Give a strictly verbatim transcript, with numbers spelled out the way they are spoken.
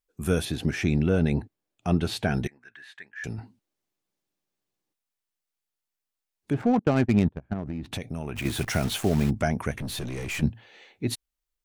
versus machine learning, understanding the distinction. Before diving into how these technologies are transforming bank reconciliation, it's